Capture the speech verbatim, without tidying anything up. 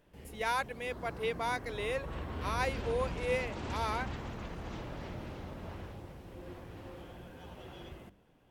यार्डमे पठेबाक लेल आईओए आ